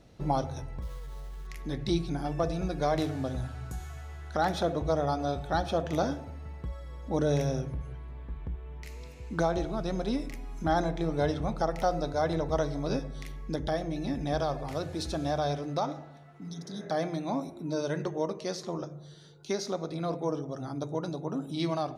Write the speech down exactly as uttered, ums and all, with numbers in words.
Mark. இந்த டீக்கு அது பார்த்திங்கன்னா இந்த காடி இருக்கும் பாருங்கள், கிராங்க் ஷாட் உட்கார அந்த கிராங்க் ஷாட்டில் ஒரு காடி இருக்கும், அதே மாதிரி மேக்னெட்லேயும் ஒரு காடி இருக்கும். கரெக்டாக அந்த காடியில் உட்கார வைக்கும்போது இந்த டைமிங்கு நேராக இருக்கும். அதாவது பிஸ்டன் நேராக இருந்தால் இந்த இடத்துல டைமிங்கும் இந்த ரெண்டு கோடும் கேஸில் உள்ள கேஸில் பார்த்திங்கன்னா ஒரு கோடு இருக்குது பாருங்கள், அந்த கோடு இந்த கோடு ஈவனாக இருக்கும்.